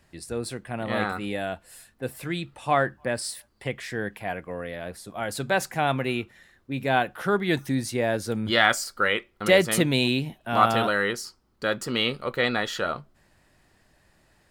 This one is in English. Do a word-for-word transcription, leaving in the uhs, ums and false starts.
Those are kind of yeah. like the uh, the three-part Best Picture category. So, all right, so Best Comedy, we got Curb Your Enthusiasm. Yes, great. Amazing. Dead to Me. Not uh, hilarious. Dead to Me. Okay, nice show.